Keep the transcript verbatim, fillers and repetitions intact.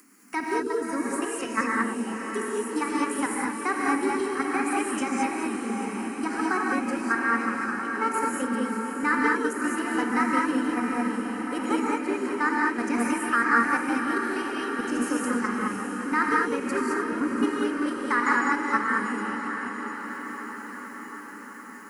तभी वो जोर से चिल्लाते हैं, किसी स्याही शब्द तब नदी के अंदर से जलजल करती है। यहाँ पर बिरजू आता है, इतना सुनते ही नाना गुस्से से बदला लेने के अंदर इधर बिरजू थकान की वजह से खाना करने में मुझे सोचो लगा। नाना बिरजू को ढूंढते हुए एक ताला पर आता है।